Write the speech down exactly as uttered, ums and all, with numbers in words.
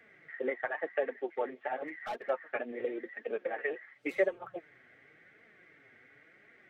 சிலை கழக தடுப்பு போலீசாரும் பாதுகாப்பு கடமைகளை ஈடுபட்டிருக்கிறார்கள். விசேடமாக